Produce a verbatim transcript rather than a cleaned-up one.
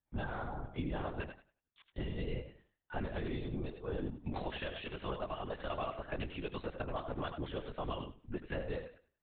מהעניין הזה. אני חושב שבסופו של דבר המסר עבר לשחקנים כי בתוספת הגמר הזמן, כמו שיוסף אמר בצדק,